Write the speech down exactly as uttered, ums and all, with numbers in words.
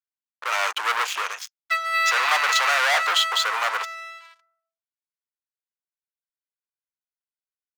A ver, ¿tú qué prefieres? ¿Ser una persona de datos o ser una persona